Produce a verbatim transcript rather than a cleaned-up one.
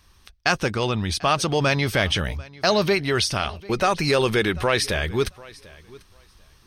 Ethical and responsible manufacturing. Elevate your style without the elevated price tag with